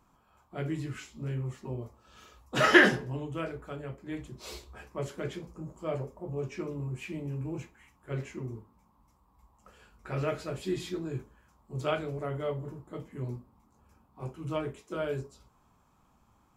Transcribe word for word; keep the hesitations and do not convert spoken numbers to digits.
обидевшись на его слово. Он ударил коня плетью, подскочил к Мухару, облаченному в синюю доспехи, кольчугу. Казак со всей силы ударил врага в грудь копьем. От удара китаец